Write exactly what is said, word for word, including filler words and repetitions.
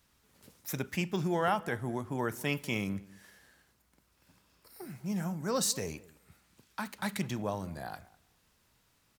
For the people who are out there who are, who are thinking, you know, real estate, I, I could do well in that.